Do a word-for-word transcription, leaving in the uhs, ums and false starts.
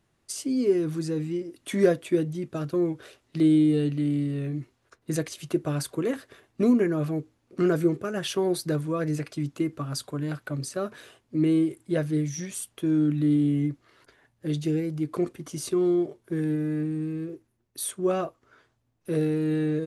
Si euh, vous avez, tu as, tu as dit, pardon, les, les, euh, les activités parascolaires, nous, nous n'avons, nous n'avions pas la chance d'avoir des activités parascolaires comme ça, mais il y avait juste euh, les, je dirais, des compétitions, euh, soit euh,